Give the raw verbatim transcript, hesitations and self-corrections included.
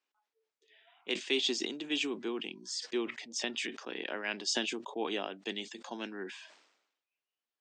It features individual buildings built concentrically around a central courtyard beneath a common roof.